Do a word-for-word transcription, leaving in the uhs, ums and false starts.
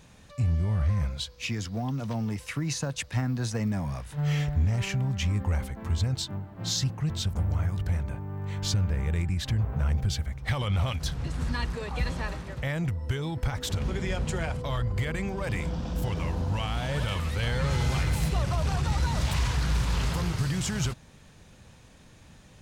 In your hands. She is one of only three such pandas they know of. National Geographic presents Secrets of the Wild Panda. Sunday at eight Eastern, nine Pacific. Helen Hunt. This is not good. Get us out of here. And Bill Paxton. Look at the updraft. Are getting ready for the ride of their life. Go, go, go, go, go. From the producers of